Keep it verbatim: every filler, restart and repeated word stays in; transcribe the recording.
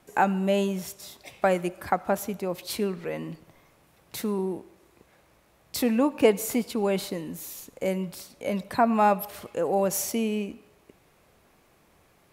amazed by the capacity of children to, to look at situations and, and come up or see